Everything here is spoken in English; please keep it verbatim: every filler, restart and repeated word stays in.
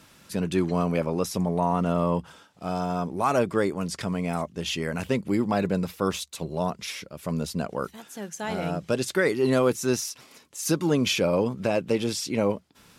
is going to do one. We have Alyssa Milano. Um, a lot of great ones coming out this year. And I think we might have been the first to launch uh, from this network. That's so exciting. Uh, but it's great. You know, it's this sibling show that they just, you know,